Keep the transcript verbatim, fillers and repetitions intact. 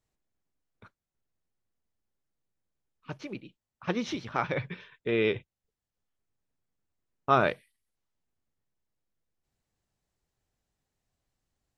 はちミリ？ はちシーシー？ はい。えー、はい。